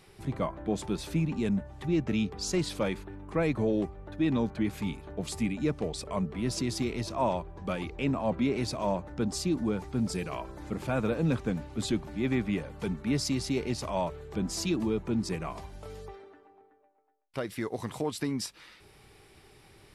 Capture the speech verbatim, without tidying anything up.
Afrika. Posbus vier een twee drie ses vyf Craig Hall twee nul twee vier of stuur 'n e-pos aan b c c s a by n a b s a punt co punt z a. Vir verdere inligting besoek w w w punt b c c s a punt co punt z a. Tyd vir jou oggendgodsdiens.